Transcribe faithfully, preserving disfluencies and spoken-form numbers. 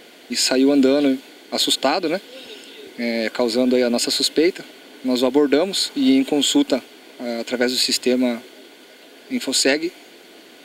e saiu andando assustado, né? É, causando aí a nossa suspeita. Nós o abordamos e em consulta através do sistema InfoSeg,